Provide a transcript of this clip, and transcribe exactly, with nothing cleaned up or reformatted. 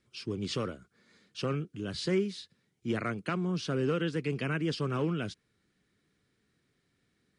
su emisora. Son las seis y arrancamos sabedores de que en Canarias son aún las